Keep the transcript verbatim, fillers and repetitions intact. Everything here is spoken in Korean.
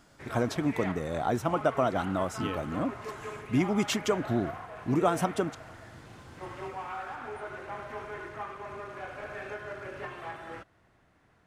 가장 최근 건데 아직 삼월 달건 아직 안 나왔으니까요. 예. 미국이 칠 점 구, 우리가 한 삼 점 칠.